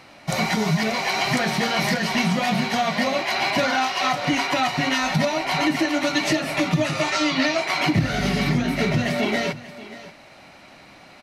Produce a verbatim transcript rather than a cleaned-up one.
Fresh when I stretch these rhymes in my blood. Turn out optic up in our blood. In the center of the chest, the breath I inhale.